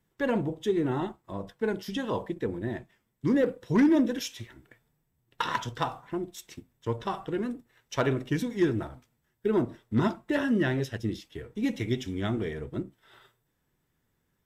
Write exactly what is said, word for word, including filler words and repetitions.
특별한 목적이나 어, 특별한 주제가 없기 때문에 눈에 보이는 대로 슈팅한 거예요. 아 좋다 하면 슈팅, 좋다 그러면 촬영을 계속 이어서 나갑니다. 그러면 막대한 양의 사진이 찍혀요. 이게 되게 중요한 거예요, 여러분.